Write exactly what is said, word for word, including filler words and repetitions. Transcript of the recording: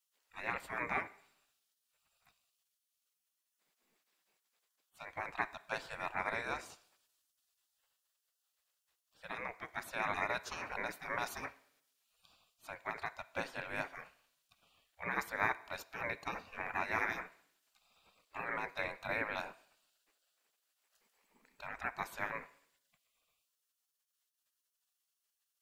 Allá al fondo se encuentra Tepeji de Rodríguez. Girando un poco hacia la derecha, en esta mesa se encuentra Tepeji el Viejo, una ciudad prehispánica y amurallada, realmente increíble. De otra ocasión